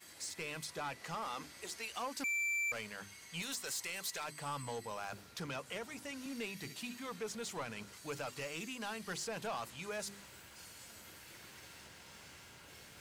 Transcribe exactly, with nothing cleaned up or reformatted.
Stamps dot com is the ultimate trainer. Use the Stamps dot com mobile app to mail everything you need to keep your business running with up to eighty-nine percent off U S